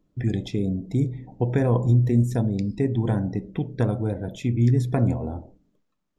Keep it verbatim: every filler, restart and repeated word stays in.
più recenti, operò intensamente durante tutta la guerra civile spagnola.